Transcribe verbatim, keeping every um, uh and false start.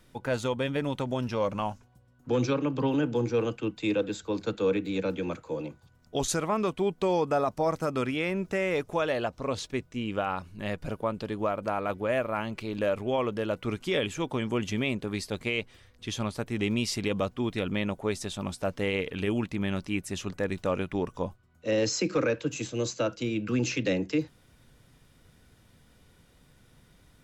Caso, benvenuto, buongiorno. Buongiorno Bruno e buongiorno a tutti i radioascoltatori di Radio Marconi. Osservando tutto dalla Porta d'Oriente, qual è la prospettiva eh, per quanto riguarda la guerra, anche il ruolo della Turchia e il suo coinvolgimento, visto che ci sono stati dei missili abbattuti, almeno queste sono state le ultime notizie sul territorio turco? Eh, sì, corretto, ci sono stati due incidenti